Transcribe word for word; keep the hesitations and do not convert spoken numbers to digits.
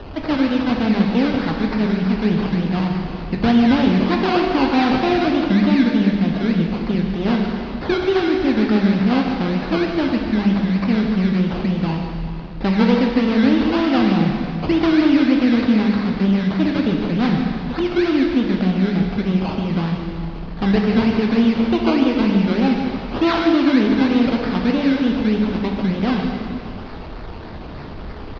화차들이 차단하고 가부처를 하고 있습니다. 이번에는 화살차가 사이버리 중간부대역까지 예측되었고요. 십 킬로미터 구간에서 거의 서울 서비스와의 정체로 되어져 있습니다. 정부고속도로는 서울 방향 충북남로 회전을 향한 가부형 체류부대 있으면 삼 킬로미터 구간으로 납부되어 있습니다. 반대구간 쪽은 수도권 계단이고요. 시흥 부분 일선에서 가브리엘이 있고 있을 것 같습니다.